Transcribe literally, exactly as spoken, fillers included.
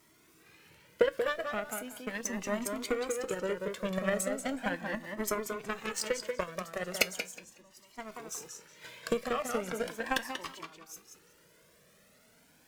The epoxy cures and joins materials together between the resin and hardener, resulting in a high-strength bond that is resistant to chemicals. You can also use it for household jams.